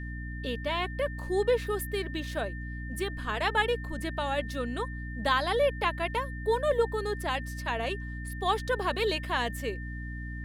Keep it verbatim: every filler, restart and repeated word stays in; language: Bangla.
এটা একটা খুবই স্বস্তির বিষয় যে ভাড়া বাড়ি খুঁজে পাওয়ার জন্য দালালির টাকাটা কোনও লুকোনো চার্জ ছাড়াই স্পষ্টভাবে লেখা আছে।